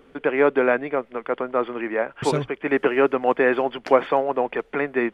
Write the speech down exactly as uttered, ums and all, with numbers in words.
période de l'année quand, quand on est dans une rivière. Il faut respecter les périodes de montaison du poisson, donc il y a plein de